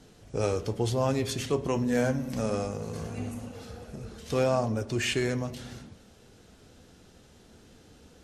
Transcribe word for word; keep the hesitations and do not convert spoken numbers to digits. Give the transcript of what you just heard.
To pozvání přišlo pro mě, to já netuším.